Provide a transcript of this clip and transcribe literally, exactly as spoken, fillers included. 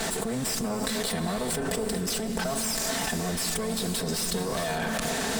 Green smoke came out of the building's three puffs and went straight into the still air.